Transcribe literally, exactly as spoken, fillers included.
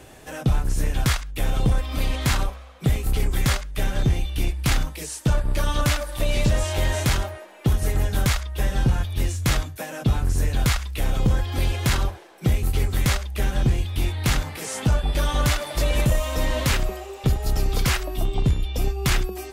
Gotta box it up, gotta work me out, make it real, gotta make it count. Get stuck on her feet, just can't stop. Once ain't enough, better lock this down. Better box it up, gotta work me out, make it real, gotta make it count. Get stuck on her feet.